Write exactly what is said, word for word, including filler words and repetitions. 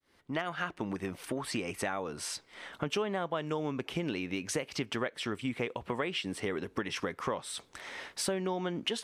now happened within forty-eight hours. I'm joined now by Norman McKinley, the Executive Director of U K Operations here at the British Red Cross. So Norman, just